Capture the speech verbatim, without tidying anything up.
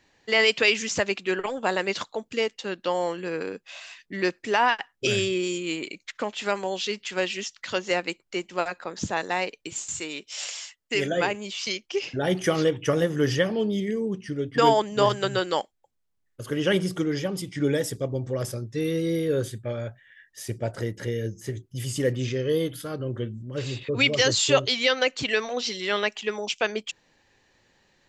la nettoyer juste avec de l'eau, on va la mettre complète dans le, le plat Ouais. et quand tu vas manger, tu vas juste creuser avec tes doigts comme ça l'ail et c'est c'est Et là, magnifique. là, tu enlèves, tu enlèves le germe au milieu ou tu le, tu le Non, non, non, non, non. Parce que les gens ils disent que le germe, si tu le laisses, c'est pas bon pour la santé, euh, c'est pas, c'est pas très, très, c'est difficile à digérer, tout ça. Donc, euh, moi, je me pose Oui, toujours la bien sûr, question. il y en a qui le mangent, il y en a qui le mangent pas, mais tu